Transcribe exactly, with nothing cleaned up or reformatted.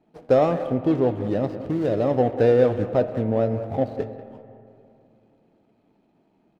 stars sont aujourd'hui inscrits à l'inventaire du patrimoine français.